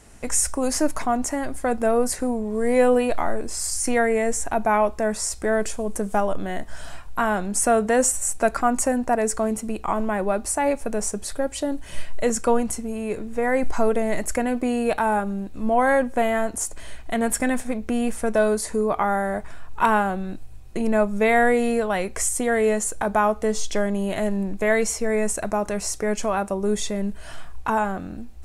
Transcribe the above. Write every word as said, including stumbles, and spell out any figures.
exclusive content for those who really are serious about their spiritual development. Um, so this, the content that is going to be on my website for the subscription is going to be very potent. It's going to be um, more advanced, and it's going to be for those who are, um, you know, very like serious about this journey and very serious about their spiritual evolution. Um,